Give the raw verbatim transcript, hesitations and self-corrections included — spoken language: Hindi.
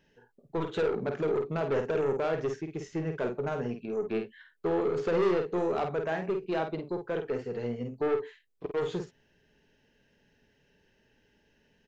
कुछ मतलब उतना बेहतर होगा जिसकी किसी ने कल्पना नहीं की होगी। तो सही है, तो आप बताएंगे कि आप इनको कर कैसे रहे हैं, इनको प्रोसेस